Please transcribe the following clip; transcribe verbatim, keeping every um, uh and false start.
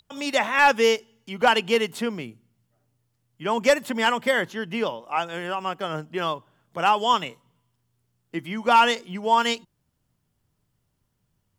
want me to have it, you got to get it to me. You don't get it to me, I don't care. It's your deal. I, I'm not going to, you know, but I want it. If you got it, you want it.